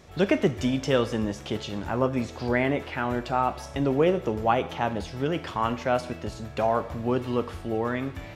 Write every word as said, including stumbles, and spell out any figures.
Look at the details in this kitchen. I love these granite countertops and the way that the white cabinets really contrast with this dark wood look flooring.